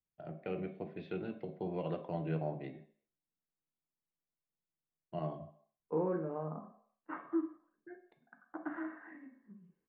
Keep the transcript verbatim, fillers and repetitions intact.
Un permis professionnel pour pouvoir la conduire en ville. Ah. Oh là,